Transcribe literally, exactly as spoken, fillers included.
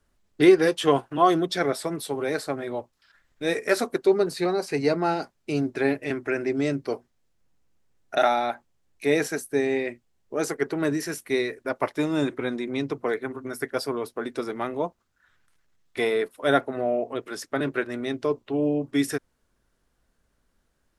Sí, de hecho, no hay mucha razón sobre eso, amigo. Eh, eso que tú mencionas se llama entre- emprendimiento, ah, que es este, por eso que tú me dices que a partir de un emprendimiento, por ejemplo, en este caso los palitos de mango, que era como el principal emprendimiento, tú viste